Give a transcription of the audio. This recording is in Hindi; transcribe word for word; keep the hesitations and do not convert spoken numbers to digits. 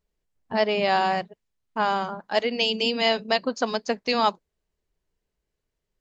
अरे यार। हाँ, अरे नहीं नहीं, मैं मैं खुद समझ सकती हूँ आप।